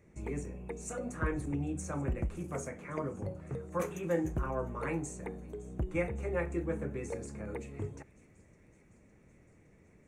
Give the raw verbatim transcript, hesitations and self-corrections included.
Is it? Sometimes we need someone to keep us accountable for even our mindset. Get connected with a business coach.